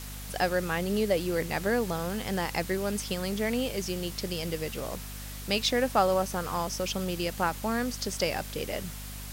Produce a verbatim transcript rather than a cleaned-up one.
of reminding you that you are never alone and that everyone's healing journey is unique to the individual. Make sure to follow us on all social media platforms to stay updated.